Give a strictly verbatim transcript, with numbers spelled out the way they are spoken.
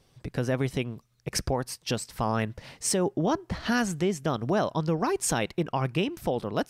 because everything exports just fine. So what has this done? Well, on the right side in our game folder, let's